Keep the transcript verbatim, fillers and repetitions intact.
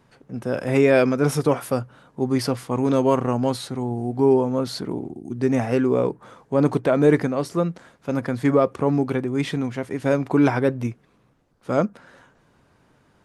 انت هي مدرسة تحفة، وبيسفرونا برا مصر وجوه مصر والدنيا حلوة و... وانا كنت امريكان اصلا، فانا كان في بقى بروم وجراديويشن ومش عارف ايه، فاهم كل الحاجات دي، فاهم.